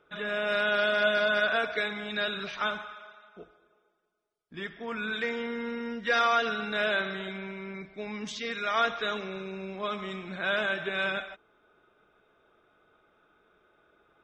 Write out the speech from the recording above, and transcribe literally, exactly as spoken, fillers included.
جاءك من الحق لكل جعلنا منكم شرعة ومنهاجا